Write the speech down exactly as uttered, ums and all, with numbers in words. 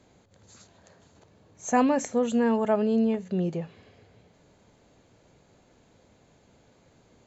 самое сложное уравнение в мире